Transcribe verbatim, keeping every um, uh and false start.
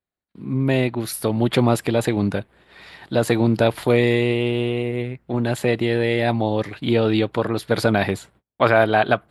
Me gustó mucho más que la segunda. La segunda fue una serie de amor y odio por los personajes. O sea, la, la